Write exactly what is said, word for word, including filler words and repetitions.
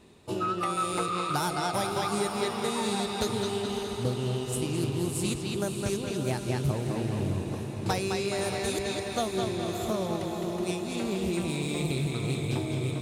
đàn quanh quanh yên yên đi từng bừng phiêu rít lên tiếng nhạc nhạc hậu bay tít tông không nghĩ